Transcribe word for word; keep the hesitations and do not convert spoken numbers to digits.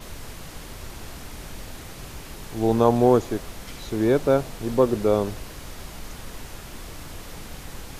Луномосик, Света и Богдан.